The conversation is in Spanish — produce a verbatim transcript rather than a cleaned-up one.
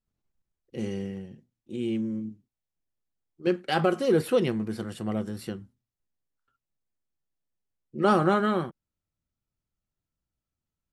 Eh, y me- aparte de los sueños me empezaron a llamar la atención. No, no, no.